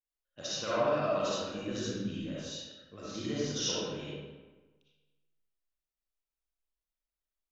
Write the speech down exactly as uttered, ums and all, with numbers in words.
Es troba a les Petites Antilles: les illes de Sodrey.